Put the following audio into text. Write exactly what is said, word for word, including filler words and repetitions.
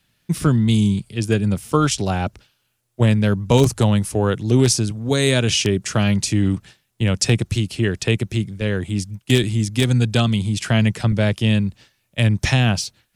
for me is that in the first lap, when they're both going for it, Lewis is way out of shape trying to, you know, take a peek here, take a peek there. He's he's given the dummy. He's trying to come back in and pass.